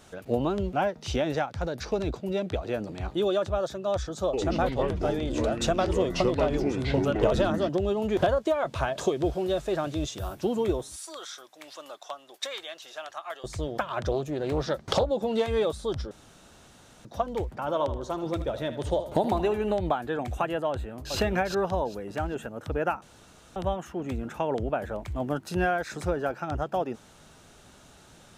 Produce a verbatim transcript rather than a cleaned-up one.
我们来体验一下它的车内空间表现怎么样。以我幺七八的身高实测，前排头大约一拳，前排的座椅宽度大约五十一公分，表现还算中规中矩。来到第二排，腿部空间非常惊喜啊，足足有四十公分的宽度，这一点体现了它二九四五大轴距的优势。头部空间约有四指。 宽度达到了五十三公分，表现也不错。我蒙迪欧运动版这种跨界造型，掀开之后尾箱就显得特别大。官方数据已经超过了五百升，那我们今天来实测一下，看看它到底